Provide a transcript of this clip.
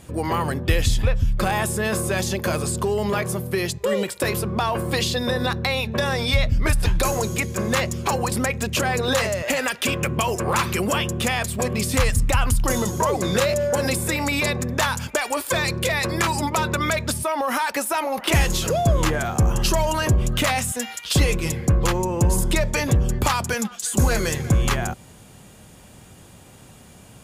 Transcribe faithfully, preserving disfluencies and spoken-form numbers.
with my rendition. Class in session, cause I school them like some fish. Three mixtapes about fishing and I ain't done yet. Mister Go and get the net, always make the track lit. And I keep the boat rocking, white caps with these hits. Got them screaming bro net when they see me at the dock. Back with Fat Cat Newton, about to make the summer hot, cause I'm gonna catch em. Yeah. Trolling, casting, jigging, skipping, popping, swimming. Yeah.